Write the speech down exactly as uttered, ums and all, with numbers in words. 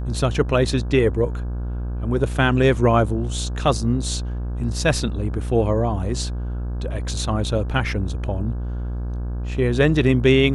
in such a place as Deerbrook, and with a family of rivals, cousins, incessantly before her eyes, to exercise her passions upon, she has ended in being